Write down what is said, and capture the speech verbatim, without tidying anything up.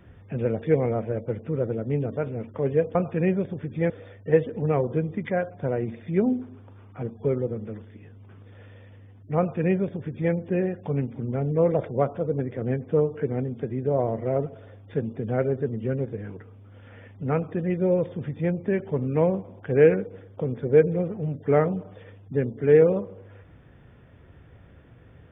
en relación a la reapertura de la mina de Arnalcoya, han tenido suficiente, es una auténtica traición al pueblo de Andalucía. No han tenido suficiente con impugnarnos la subasta de medicamentos que nos han impedido ahorrar centenares de millones de euros. No han tenido suficiente con no querer concedernos un plan de empleo